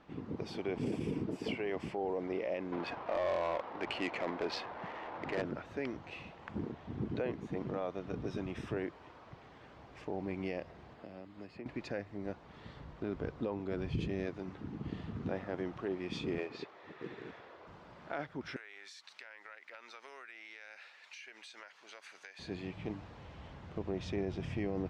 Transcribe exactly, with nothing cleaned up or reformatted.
the sort of three or four on the end are the cucumbers. Again, I think, don't think rather that there's any fruit forming yet. Um, they seem to be taking a little bit longer this year than they have in previous years. Apple tree is going great guns. I've already uh, trimmed some apples off of this. As you can probably see, there's a few on the